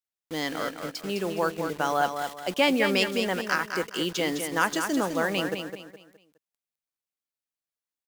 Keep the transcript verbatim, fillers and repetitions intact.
or continue to work and develop. Again, you're making them active agents, not just in the learning, but